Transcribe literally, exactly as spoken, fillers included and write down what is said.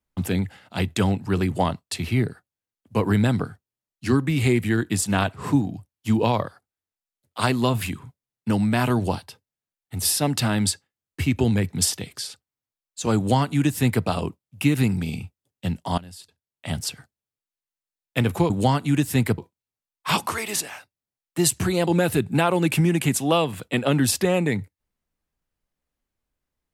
something I don't really want to hear. But remember, your behavior is not who you are. I love you no matter what. And sometimes people make mistakes. So I want you to think about giving me an honest answer. End of quote. I want you to think about, how great is that? This preamble method not only communicates love and understanding,